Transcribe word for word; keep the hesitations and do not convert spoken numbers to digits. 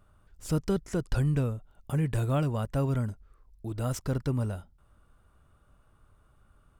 सततचं थंड आणि ढगाळ वातावरण उदास करतं मला.